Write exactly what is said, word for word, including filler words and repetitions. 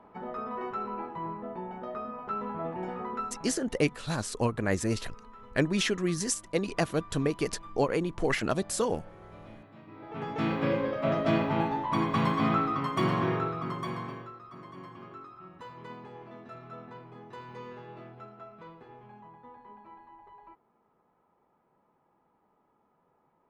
It isn't a class organization, and we should resist any effort to make it, or any portion of it, so.